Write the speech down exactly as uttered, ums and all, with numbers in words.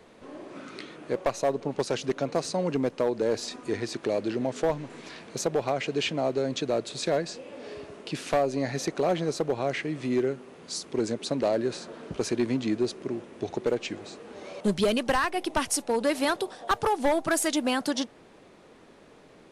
É passado por um processo de decantação, onde o metal desce e é reciclado de uma forma. Essa borracha é destinada a entidades sociais que fazem a reciclagem dessa borracha e vira, por exemplo, sandálias para serem vendidas por, por cooperativas. Nubiane Braga, que participou do evento, aprovou o procedimento de